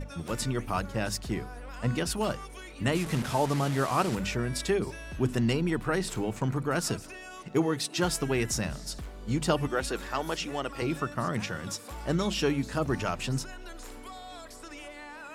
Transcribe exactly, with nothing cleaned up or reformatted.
and what's in your podcast queue. And guess what? Now you can call them on your auto insurance too with the Name Your Price tool from Progressive. It works just the way it sounds. You tell Progressive how much you want to pay for car insurance, and they'll show you coverage options